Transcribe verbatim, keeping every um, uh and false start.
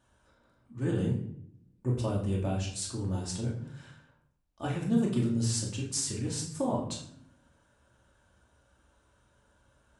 "Really," replied the abashed schoolmaster, "I have never given the subject serious thought."